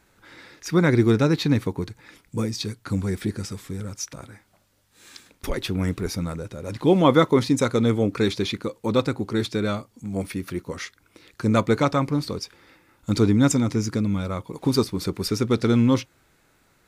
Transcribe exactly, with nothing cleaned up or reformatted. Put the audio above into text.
Spune Grigore, dar de ce n-ai făcut? Băi, zice, când vă e frică să fluierați tare. Păi, ce m-a impresionat de tare. Adică omul avea conștiința că noi vom crește și că odată cu creșterea vom fi fricoși. Când a plecat am plâns toți. Într-o dimineață ne-am trezit că nu mai era acolo. Cum să spun, se pusese pe terenul nostru